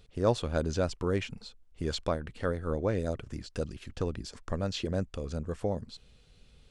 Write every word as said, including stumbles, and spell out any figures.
He also had his aspirations. He aspired to carry her away out of these deadly futilities of pronunciamentos and reforms.